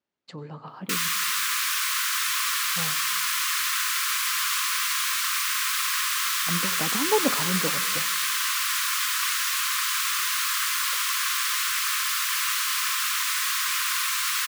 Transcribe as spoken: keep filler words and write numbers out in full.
이제 올라가 할인이. 어. 안동 나도 한 번도 가본 적 없어.